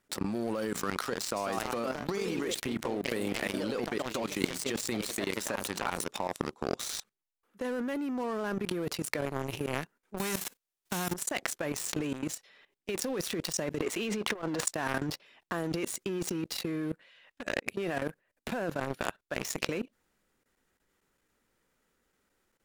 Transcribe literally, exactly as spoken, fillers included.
to maul over and criticise, but really rich people being a little bit dodgy just seems to be accepted as a part of the course. There are many moral ambiguities going on here. With um, sex-based sleaze, it's always true to say that it's easy to understand and it's easy to, uh, you know, perv over, basically.